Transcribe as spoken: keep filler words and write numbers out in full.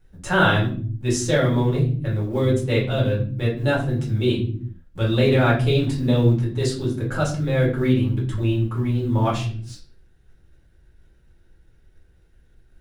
At the time, this ceremony and the words they uttered meant nothing to me, but later I came to know that this was the customary greeting between green Martians.